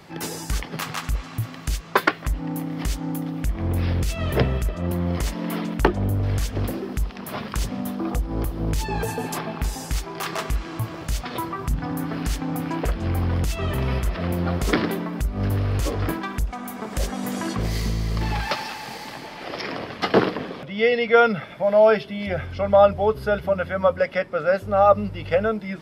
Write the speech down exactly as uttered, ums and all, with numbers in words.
Diejenigen von euch, die schon mal ein Bootszelt von der Firma Black Cat besessen haben, die kennen diese